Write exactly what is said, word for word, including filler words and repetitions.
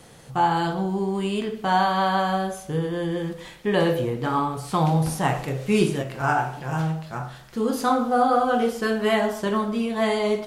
Par où il passe, le vieux dans son sac, puis cra, cra, cra, tout s'envole et se verse, l'on dirait